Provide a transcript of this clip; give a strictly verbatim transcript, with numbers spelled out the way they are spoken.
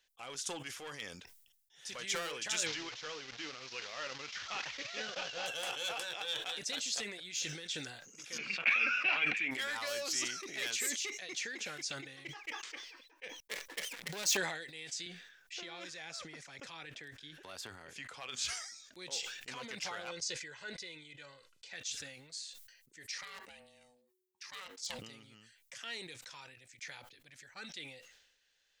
I was told beforehand to by do Charlie, Charlie, just do what Charlie would do, and I was like, all right, I'm going to try. It's interesting that you should mention that. Because hunting analogy. Yes. At, church, at church on Sunday, bless her heart, Nancy, she always asked me if I caught a turkey. Bless her heart. If you caught a turkey. Which, oh, common like parlance, if you're hunting, you don't catch things. If you're trapping, you trap something. Mm-hmm. You kind of caught it if you trapped it. But if you're hunting it,